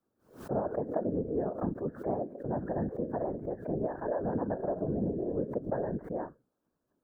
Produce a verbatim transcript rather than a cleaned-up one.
Però aquesta divisió enfosqueix les grans diferències que hi ha a la zona de predomini lingüístic valencià.